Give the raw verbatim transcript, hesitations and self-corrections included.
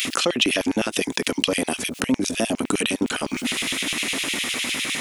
Clergy have nothing to complain of. It brings them a good income.